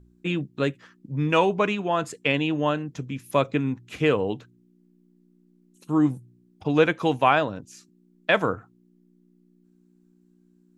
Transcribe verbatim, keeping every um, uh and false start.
like nobody wants anyone to be fucking killed through political violence ever.